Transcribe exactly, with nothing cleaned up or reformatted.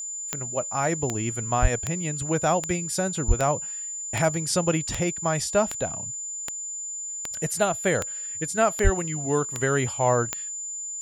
and what I believe and my opinions without being censored, without having somebody take my stuff down. It's not fair. It's not fair when you work very hard